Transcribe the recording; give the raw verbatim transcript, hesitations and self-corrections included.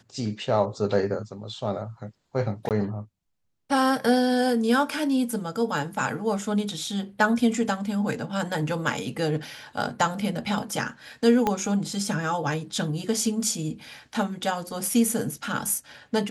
机票之类的，怎么算呢？很会很贵吗？它呃，你要看你怎么个玩法。如果说你只是当天去当天回的话，那你就买一个呃当天的票价。那如果说你是想要玩整一个星期，他们叫做 Seasons Pass，